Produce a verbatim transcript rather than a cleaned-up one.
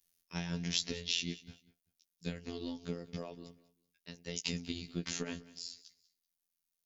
I understand sheep. They're no longer a problem, and they can be good friends.